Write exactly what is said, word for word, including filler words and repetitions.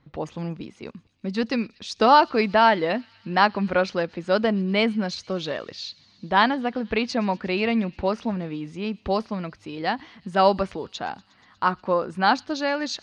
poslovnu viziju. Međutim, što ako i dalje, nakon prošle epizode, ne znaš što želiš? Danas, dakle, pričamo o kreiranju poslovne vizije i poslovnog cilja za oba slučaja. Ako znaš što želiš,